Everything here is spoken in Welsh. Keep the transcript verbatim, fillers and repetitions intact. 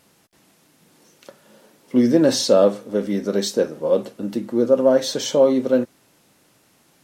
Flwyddyn nesaf fe fydd yr Eisteddfod yn digwydd ar faes y Sioe Frenhinol.